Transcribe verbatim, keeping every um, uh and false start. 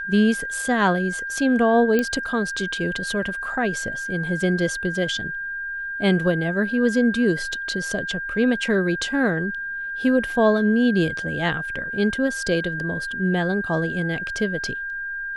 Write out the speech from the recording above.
These sallies seemed always to constitute a sort of crisis in his indisposition, and whenever he was induced to such a premature return, he would fall immediately after into a state of the most melancholy inactivity,